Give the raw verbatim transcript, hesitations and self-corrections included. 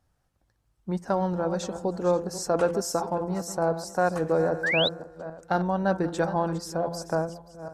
میتوان روش خود را به سبد سهامی سبزتر هدایت کرد، اما نه به جهانی سبزتر.